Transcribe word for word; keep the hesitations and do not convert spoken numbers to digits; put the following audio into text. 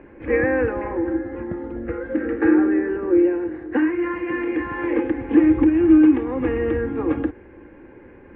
Cielo, aleluya. Ay, ay, ay, ay, recuerdo el momento.